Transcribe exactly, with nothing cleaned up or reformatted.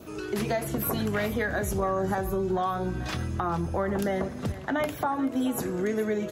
If you guys can see right here as well, it has a long um, ornament, and I found these really really